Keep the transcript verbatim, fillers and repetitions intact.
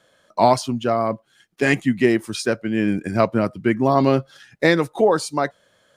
Awesome job. Thank you, Gabe, for stepping in and helping out the Big Llama. And, of course, my